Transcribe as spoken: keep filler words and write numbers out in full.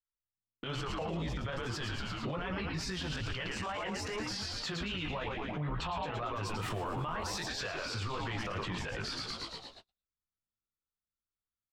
Those are always the best decisions. When I make decisions against my instincts, to me, like we were talking about this before, my success is really based on Tuesdays.